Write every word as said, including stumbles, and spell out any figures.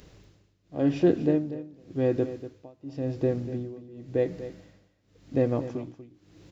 I assured them where the party sends them we will back them up fully